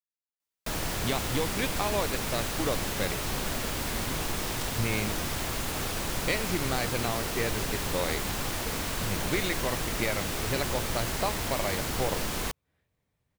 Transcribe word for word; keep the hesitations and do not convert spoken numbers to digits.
Ja jos nyt aloitettaisiin pudotuspeli, niin ensimmäisenä on tietysti toi niin villikorttikierros, ja siellä kohtaisi Tappara ja Forssa.